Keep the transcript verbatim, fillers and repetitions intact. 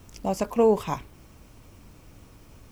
รอสักครู่ค่ะ